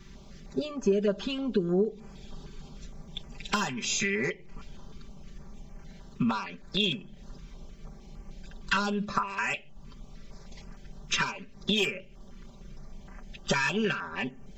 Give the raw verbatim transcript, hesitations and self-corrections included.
音节的拼读。按时、满意、安排、产业、展览。